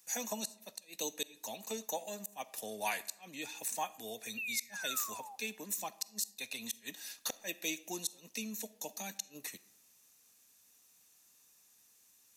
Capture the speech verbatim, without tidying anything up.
香港嘅司法制度被港區國安法破壞，參與合法和平而且係符合基本法精神嘅競選，卻係被冠上顛覆國家政權